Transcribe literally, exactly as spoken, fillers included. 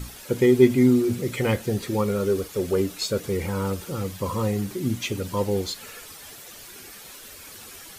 but they, they do connect into one another with the wakes that they have uh, behind each of the bubbles.